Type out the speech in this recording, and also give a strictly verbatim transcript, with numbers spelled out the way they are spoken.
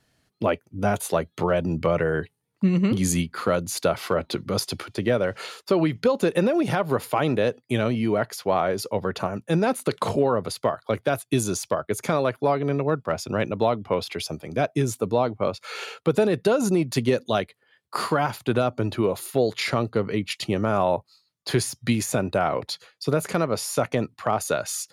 like that's like bread and butter, mm-hmm. easy crud stuff for us to, us to put together. So we built it, and then we have refined it, you know, U X wise over time. And that's the core of a Spark. Like that is a Spark. It's kind of like logging into WordPress and writing a blog post or something. That is the blog post. But then it does need to get like crafted up into a full chunk of H T M L to be sent out. So that's kind of a second process.